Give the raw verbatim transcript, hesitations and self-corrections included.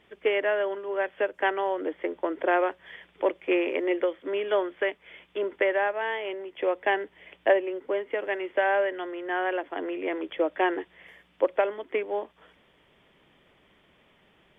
que era de un lugar cercano donde se encontraba, porque en el dos mil once imperaba en Michoacán la delincuencia organizada denominada la familia michoacana. Por tal motivo,